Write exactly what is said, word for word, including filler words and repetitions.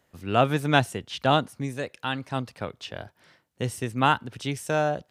of Love is a Message, Dance Music and Counterculture. This is Matt, the producer.